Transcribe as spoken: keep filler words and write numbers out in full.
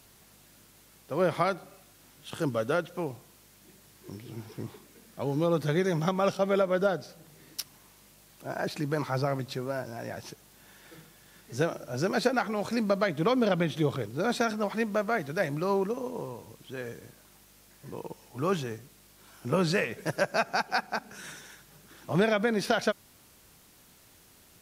אתה רואה אחד, יש לכם בד"ץ פה? הוא אומר לו, תגיד לי, מה לך ולבד"ץ? יש לי בן חזר בתשובה, אני אעשה. זה מה שאנחנו אוכלים בבית, הוא לא אומר הבן שלי אוכל, זה מה שאנחנו אוכלים בבית, אתה יודע, אם לא, הוא לא, זה, הוא לא זה, לא זה. אומר הבן, נשתה עכשיו,